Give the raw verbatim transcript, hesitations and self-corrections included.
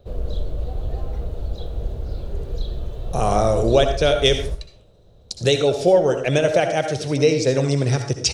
Uh, what uh, if they go forward? As a matter of fact, after three days, they don't even have to